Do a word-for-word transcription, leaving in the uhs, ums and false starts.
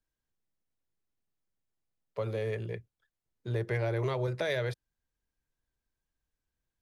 Pues le, le, le pegaré una vuelta y a ver